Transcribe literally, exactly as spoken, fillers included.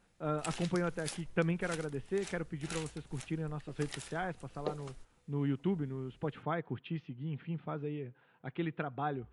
uh, acompanhou até aqui, também quero agradecer. Quero pedir para vocês curtirem as nossas redes sociais, passar lá no, no YouTube, no Spotify, curtir, seguir, enfim, faz aí aquele trabalho